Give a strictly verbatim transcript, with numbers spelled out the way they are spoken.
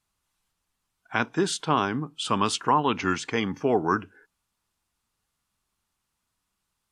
At this time, some astrologers came forward